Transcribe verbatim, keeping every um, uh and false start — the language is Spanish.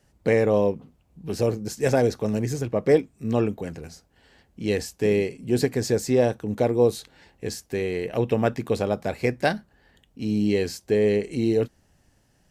pero pues ya sabes, cuando inicias el papel no lo encuentras. Y este, yo sé que se hacía con cargos este, automáticos a la tarjeta y este, y